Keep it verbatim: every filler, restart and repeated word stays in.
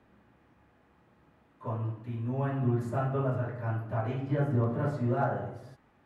Continúa endulzando las alcantarillas de otras ciudades.